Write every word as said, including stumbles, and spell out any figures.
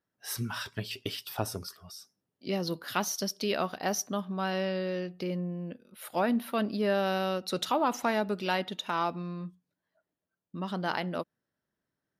Das macht mich echt fassungslos. Ja, so krass, dass die auch erst noch mal den Freund von ihr zur Trauerfeier begleitet haben, machen da einen auf